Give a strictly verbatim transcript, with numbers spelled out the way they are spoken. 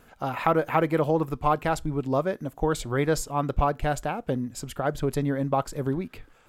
uh, how to how to get a hold of the podcast, we would love it. And of course, rate us on the podcast app and subscribe so it's in your inbox every week.